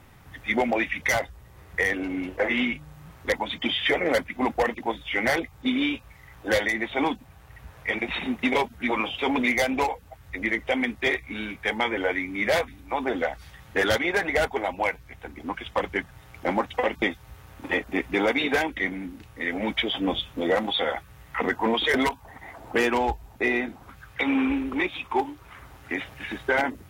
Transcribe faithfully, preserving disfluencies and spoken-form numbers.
objetivo modificar el, la, ley, la Constitución, el artículo cuarto constitucional y la ley de salud. En ese sentido, digo, nos estamos ligando directamente el tema de la dignidad, ¿no? De la de la vida ligada con la muerte también, ¿no? Que es parte, la muerte es parte de, de, de la vida, aunque eh, muchos nos negamos a, a reconocerlo, pero eh, en México este, se está